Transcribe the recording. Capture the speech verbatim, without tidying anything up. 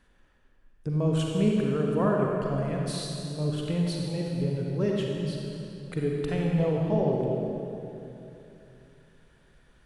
The most meager of Arctic plants, the most insignificant of lichens, could obtain no hold.